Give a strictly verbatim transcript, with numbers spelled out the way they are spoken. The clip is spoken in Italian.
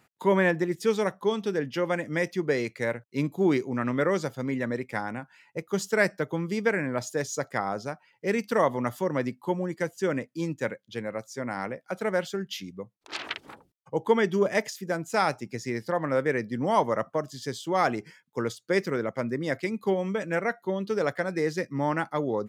come nel delizioso racconto del giovane Matthew Baker, in cui una numerosa famiglia americana è costretta a convivere nella stessa casa e ritrova una forma di comunicazione intergenerazionale attraverso il cibo. O come due ex fidanzati che si ritrovano ad avere di nuovo rapporti sessuali con lo spettro della pandemia che incombe nel racconto della canadese Mona Awad.